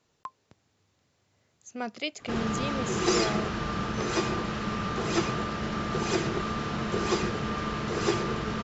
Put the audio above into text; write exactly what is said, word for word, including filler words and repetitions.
смотреть комедийный сериал